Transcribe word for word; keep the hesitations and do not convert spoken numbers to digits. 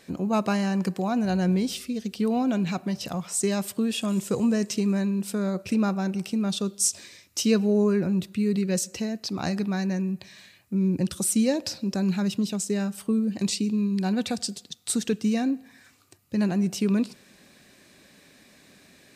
in Oberbayern geboren, in einer Milchviehregion und habe mich auch sehr früh schon für Umweltthemen, für Klimawandel, Klimaschutz, Tierwohl und Biodiversität im Allgemeinen ähm, interessiert. Und dann habe ich mich auch sehr früh entschieden, Landwirtschaft zu, zu studieren. Bin dann an die T U München